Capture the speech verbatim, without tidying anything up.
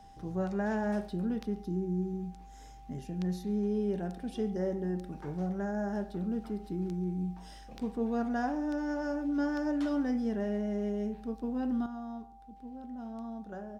pouvoir la tu le tutu. Mais je me suis rapproché d'elle pour pouvoir la tu le tutu. Pour pouvoir la mal on la lirait, pour pouvoir m'en, pour pouvoir l'embrasser.